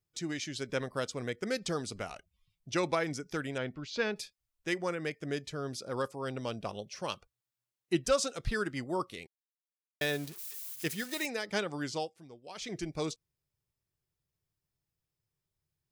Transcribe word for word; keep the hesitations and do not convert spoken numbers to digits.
two issues that Democrats want to make the midterms about. Joe Biden's at thirty-nine percent. They want to make the midterms a referendum on Donald Trump. It doesn't appear to be working. And if you're getting that kind of a result from the Washington Post,